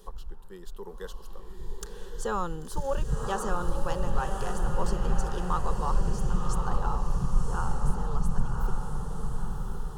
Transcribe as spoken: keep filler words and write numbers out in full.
kaksikymmentäviisi Turun keskustalla? Se on suuri ja se on niin kuin ennen kaikkea sitä positiivisen imagon vahvistamista ja, ja sellaista niin